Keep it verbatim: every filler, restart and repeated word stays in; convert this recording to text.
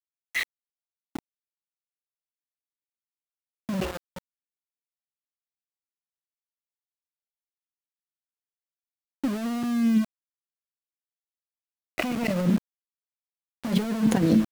海外はヨーロッパに